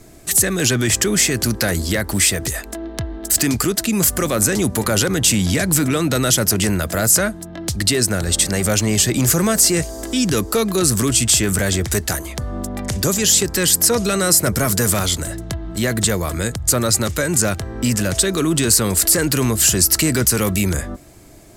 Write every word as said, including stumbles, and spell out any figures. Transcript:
Chcemy, żebyś czuł się tutaj jak u siebie. W tym krótkim wprowadzeniu pokażemy Ci, jak wygląda nasza codzienna praca, gdzie znaleźć najważniejsze informacje i do kogo zwrócić się w razie pytań. Dowiesz się też, co dla nas naprawdę ważne, jak działamy, co nas napędza i dlaczego ludzie są w centrum wszystkiego, co robimy.